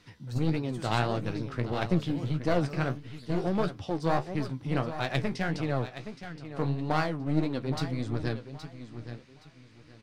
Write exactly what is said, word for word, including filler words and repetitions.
weaving in dialogue that is incredible. I think he, he does kind of, he almost pulls off his, you know, I, I think Tarantino, from my reading of interviews with him,